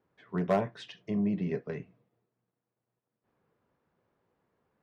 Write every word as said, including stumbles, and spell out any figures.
relaxed immediately.